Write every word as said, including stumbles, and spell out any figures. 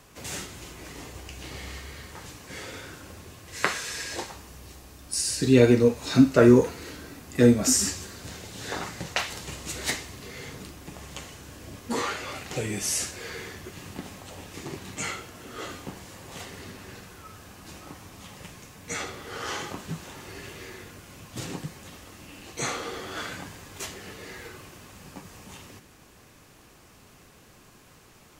すり上げの反対をやります。これ反対です。